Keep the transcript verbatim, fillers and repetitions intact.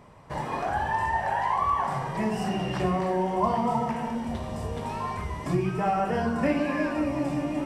We got a thing.